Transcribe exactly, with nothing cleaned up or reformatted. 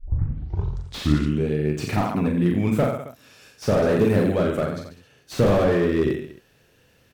til, øh, til kampen, nemlig ugen før. Så eller i den her uge var det faktisk. Så, øh,